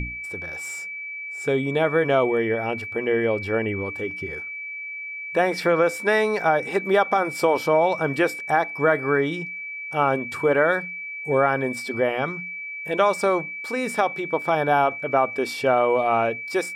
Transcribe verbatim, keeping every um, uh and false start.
So you never know where your entrepreneurial journey will take you. Thanks for listening. Uh, hit me up on social. I'm just at Gregory on Twitter or on Instagram. And also, please help people find out about this show. Uh, just